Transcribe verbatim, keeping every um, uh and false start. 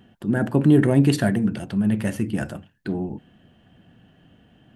तो मैं आपको अपनी ड्राइंग की स्टार्टिंग बताता हूँ मैंने कैसे किया था। तो